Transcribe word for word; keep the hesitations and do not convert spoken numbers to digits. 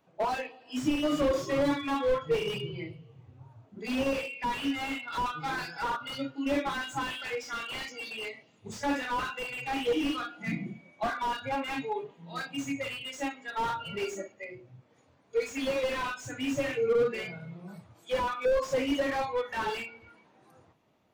और इसी को सोचते हुए अपना वोट दे रही है। ये टाइम है आपका, आपने जो पूरे पांच साल परेशानियां झेली है उसका जवाब देने का यही वक्त है और माध्यम है वोट, और किसी तरीके से हम जवाब नहीं दे सकते। तो इसीलिए मेरा आप सभी से अनुरोध है कि आप लोग सही जगह वोट डालें।